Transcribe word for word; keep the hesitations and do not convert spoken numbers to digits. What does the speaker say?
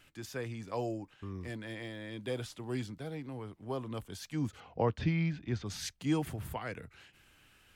to say he's old, mm. and, and and that is the reason. That ain't no well enough excuse. Ortiz is a skillful fighter.